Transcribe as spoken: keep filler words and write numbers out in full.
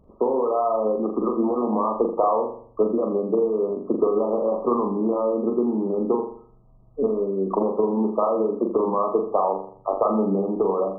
Ahora nosotros vimos los más afectados prácticamente el sector de la gastronomía, de entretenimiento, eh, como todo el mundo sabe, el sector más afectado hasta el momento, ¿verdad?